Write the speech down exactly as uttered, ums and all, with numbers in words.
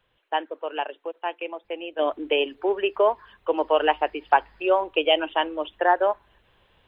tanto por la respuesta que hemos tenido del público como por la satisfacción que ya nos han mostrado